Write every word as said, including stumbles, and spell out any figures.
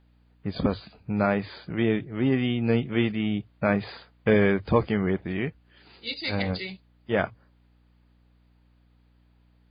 It was nice, really, really, really nice uh, talking with you. You too, Kenji. Uh, yeah.